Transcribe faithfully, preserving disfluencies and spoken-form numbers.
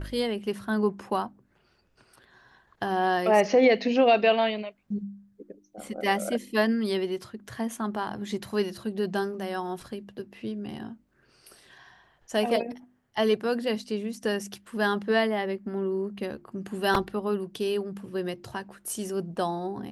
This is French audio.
pris avec les fringues au poids. Euh, Ouais, ça, il y a toujours à Berlin, il y en a plus. C'est comme ça. Ouais, C'était ouais, assez ouais. fun. Il y avait des trucs très sympas. J'ai trouvé des trucs de dingue d'ailleurs en fripe depuis, mais euh, c'est Ah vrai qu'à ouais. à l'époque, j'achetais juste euh, ce qui pouvait un peu aller avec mon look, euh, qu'on pouvait un peu relooker, où on pouvait mettre trois coups de ciseaux dedans.